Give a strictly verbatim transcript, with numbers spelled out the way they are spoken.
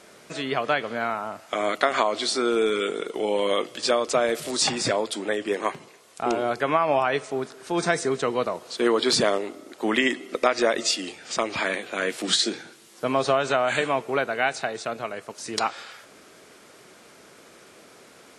以後都係咁樣啊？呃，剛好就是我比較在夫妻小組那邊哈。誒，咁啱我喺夫夫妻小組嗰度，所以我就想鼓勵大家一起上台來服侍。咁我所以就希望鼓勵大家一齊上台嚟服侍啦。